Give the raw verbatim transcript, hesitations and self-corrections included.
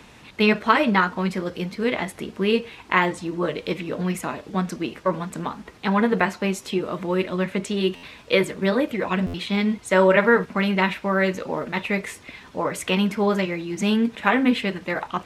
then you're probably not going to look into it as deeply as you would if you only saw it once a week or once a month. And one of the best ways to avoid alert fatigue is really through automation. So whatever reporting dashboards or metrics or scanning tools that you're using, try to make sure that they're